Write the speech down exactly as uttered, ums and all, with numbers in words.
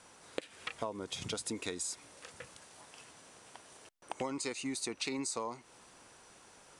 helmet, just in case. Once you have used your chainsaw,